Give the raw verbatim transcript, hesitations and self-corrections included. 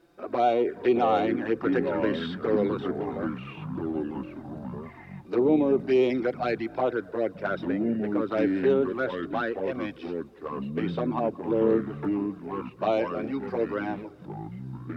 by denying a particularly scurrilous rumor. The rumor being that I departed broadcasting because I feared lest my image be somehow blurred by a new program